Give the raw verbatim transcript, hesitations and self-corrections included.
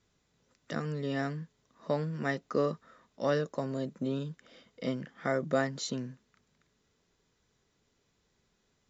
Tang Liang Hong Michael Olcomendy and Harbans Singh